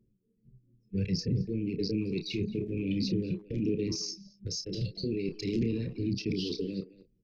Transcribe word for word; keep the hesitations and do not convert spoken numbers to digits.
bareze mu Bwongereza mu rukiko rwo mu mujyi wa Londres basaba ko leta yemera iyicarubozo bakorewe